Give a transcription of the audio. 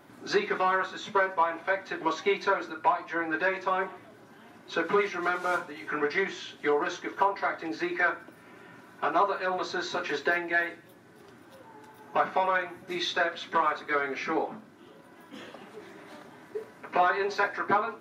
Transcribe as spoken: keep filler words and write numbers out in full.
Zika virus is spread by infected mosquitoes that bite during the daytime. So please remember that you can reduce your risk of contracting Zika and other illnesses such as dengue by following these steps prior to going ashore. Apply insect repellent